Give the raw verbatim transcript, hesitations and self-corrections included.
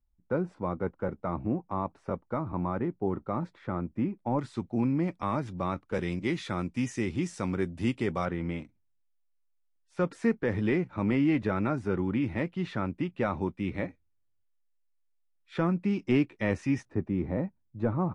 दल स्वागत करता हूं आप सबका हमारे पॉडकास्ट शांति और सुकून में। आज बात करेंगे शांति से ही समृद्धि के बारे में। सबसे पहले हमें ये जानना जरूरी है कि शांति क्या होती है। शांति एक ऐसी स्थिति है जहां